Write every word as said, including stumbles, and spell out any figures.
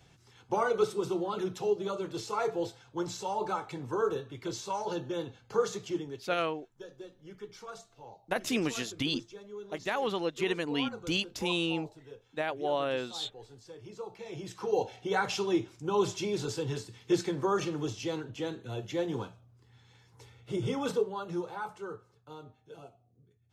Barnabas was the one who told the other disciples when Saul got converted, because Saul had been persecuting the church, so, that, that you could trust Paul. That team was just deep. Was like, that was a legitimately deep team that, that was... and said, he's okay, he's cool. He actually knows Jesus, and his, his conversion was gen, gen, uh, genuine. He, he was the one who, after... Um, uh,